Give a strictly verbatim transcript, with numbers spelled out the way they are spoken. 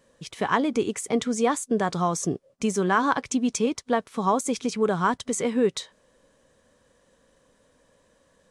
Nicht für alle D X-Enthusiasten da draußen. Die solare Aktivität bleibt voraussichtlich moderat bis erhöht.